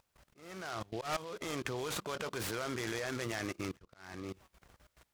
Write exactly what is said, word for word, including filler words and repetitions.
ina wabo into usikota kuziba mbilo yambe nyani into kani